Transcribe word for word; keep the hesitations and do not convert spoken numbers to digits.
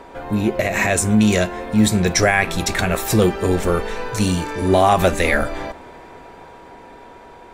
We it has Mia using the drag key to kind of float over the lava there.